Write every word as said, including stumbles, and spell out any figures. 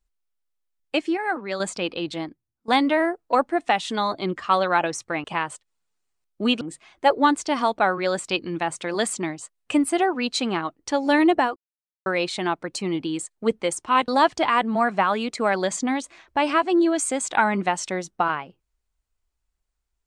If you're a real estate agent, lender, or professional in Colorado Springs, Weedings that wants to help our real estate investor listeners, consider reaching out to learn about collaboration opportunities with this pod. I'd love to add more value to our listeners by having you assist our investors buy,